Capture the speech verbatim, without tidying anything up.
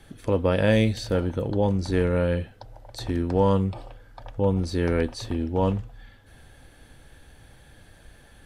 followed by A, so we've got one zero two one, one zero two one.